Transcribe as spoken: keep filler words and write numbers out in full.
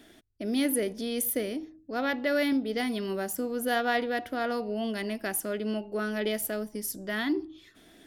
Emyezi egiyise wabaddewo embiranye mu basuubuzi abaali batwala obuwunga ne kasooli mu ggwanga lya South Sudan